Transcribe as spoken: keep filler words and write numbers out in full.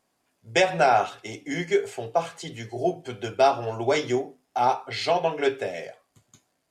Bernard et Hugues font partie du groupe de barons loyaux à Jean d'Angleterre.